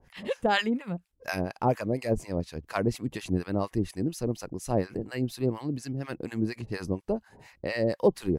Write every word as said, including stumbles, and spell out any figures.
Terliğini mi? Ee, arkamdan gelsin yavaş yavaş. Kardeşim üç yaşındaydı, ben altı yaşındaydım. Sarımsaklı sahilde Naim Süleymanoğlu bizim hemen önümüzdeki şezlongda e, oturuyor.